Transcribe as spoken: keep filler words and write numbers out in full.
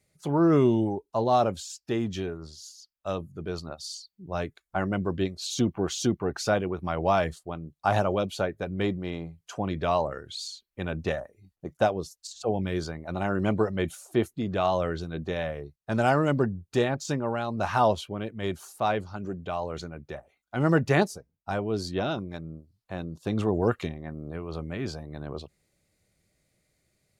through a lot of stages of the business. Like I remember being super, super excited with my wife when I had a website that made me twenty dollars in a day. Like that was so amazing. And then I remember it made fifty dollars in a day. And then I remember dancing around the house when it made five hundred dollars in a day. I remember dancing. I was young and, and things were working and it was amazing. And it was